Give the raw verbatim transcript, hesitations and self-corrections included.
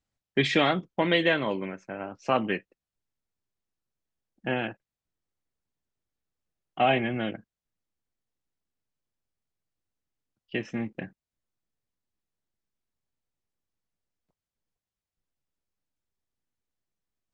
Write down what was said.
Ve şu an komedyen oldu mesela. Sabret. Evet. Aynen öyle. Kesinlikle.